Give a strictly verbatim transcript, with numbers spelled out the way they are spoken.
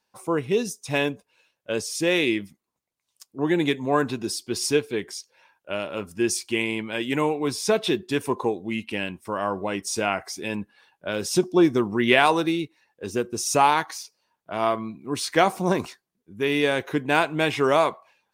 For his tenth uh, save, we're going to get more into the specifics uh, of this game. Uh, you know, it was such a difficult weekend for our White Sox, and uh, simply the reality is that the Sox um, were scuffling. They uh, could not measure up